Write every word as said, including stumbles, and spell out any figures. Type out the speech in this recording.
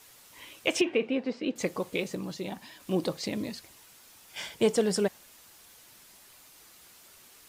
Ja sitten tietysti itse kokee semmoisia muutoksia myöskin. Niin, että se oli sulle